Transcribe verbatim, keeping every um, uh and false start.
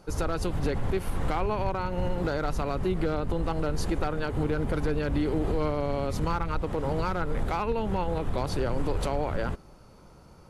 Secara subjektif, kalau orang daerah Salatiga, Tuntang dan sekitarnya kemudian kerjanya di uh, Semarang ataupun Ungaran, kalau mau ngekos ya untuk cowok ya,